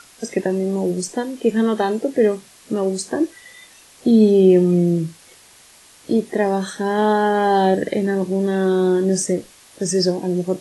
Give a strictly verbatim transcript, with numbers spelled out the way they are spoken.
pues que también me gustan, quizá no tanto, pero me gustan. Y, y trabajar en alguna, no sé, pues eso, a lo mejor